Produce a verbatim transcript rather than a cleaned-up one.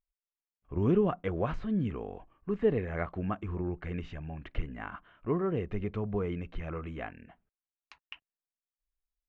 Rũĩ rwa Ewasonyiro rũthereraga kuma ihũrũrũka-inĩ cia Mount Kenya rũrorete gĩtomboya-inĩ kĩa Lollian.